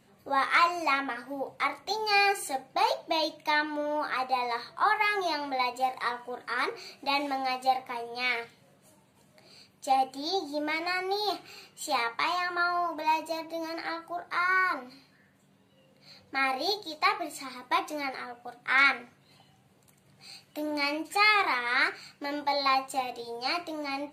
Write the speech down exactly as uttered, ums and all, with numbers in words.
Wa'allamahu artinya sebaik-baik kamu adalah orang yang belajar Al-Quran dan mengajarkannya. Jadi gimana nih? Siapa yang mau belajar dengan Al-Quran? Mari kita bersahabat dengan Al-Quran dengan cara mempelajarinya dengan